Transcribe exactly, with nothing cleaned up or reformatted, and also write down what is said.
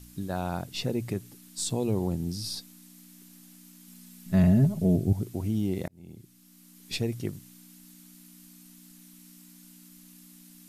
لشركة SolarWinds، آه وهي يعني شركة